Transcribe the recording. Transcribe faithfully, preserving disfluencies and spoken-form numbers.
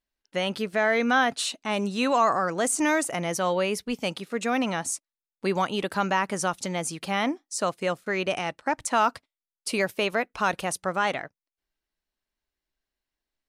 Thank you very much. And you are our listeners, and as always, we thank you for joining us. We want you to come back as often as you can, so feel free to add Prep Talk to your favorite podcast provider.